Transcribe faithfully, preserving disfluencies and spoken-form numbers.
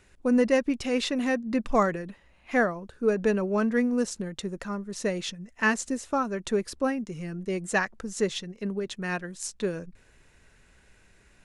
When the deputation had departed, Harold, who had been a wondering listener to the conversation, asked his father to explain to him the exact position in which matters stood.